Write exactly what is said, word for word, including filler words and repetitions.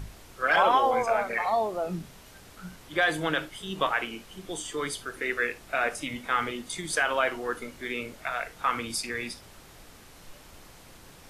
Grab all ones on there. All of them. You guys won a Peabody, People's Choice for Favorite uh, T V Comedy, two satellite awards, including uh, comedy series.